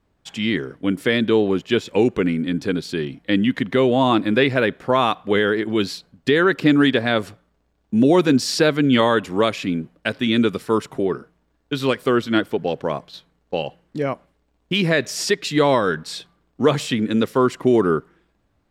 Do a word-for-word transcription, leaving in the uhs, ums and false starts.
year when FanDuel was just opening in Tennessee, and you could go on, and they had a prop where it was Derrick Henry to have more than seven yards rushing at the end of the first quarter. This is like Thursday Night Football props, Paul. Yeah. He had six yards rushing in the first quarter